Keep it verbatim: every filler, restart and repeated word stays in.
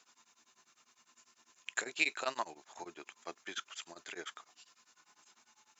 Какие каналы входят в подписку Смотрешка?